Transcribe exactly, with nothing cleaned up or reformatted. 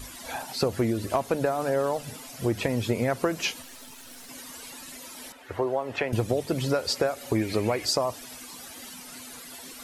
So if we use the up and down arrow, we change the amperage. If we want to change the voltage of that step, we use the right soft